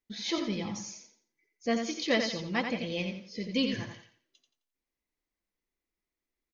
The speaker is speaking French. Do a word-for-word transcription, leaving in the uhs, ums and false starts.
Sous surveillance, sa situation matérielle se dégrada.